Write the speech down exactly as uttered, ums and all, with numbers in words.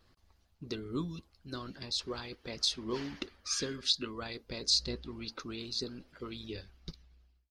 The route, known as Rye Patch Road, serves the Rye Patch State Recreation Area.